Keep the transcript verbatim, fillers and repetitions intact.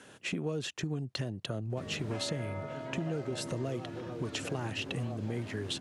She was too intent on what she was saying to notice the light which flashed in the Major's